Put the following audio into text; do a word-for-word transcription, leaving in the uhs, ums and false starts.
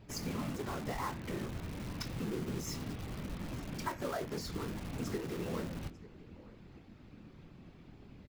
feelings about the actor movies. I feel like this one is going to get more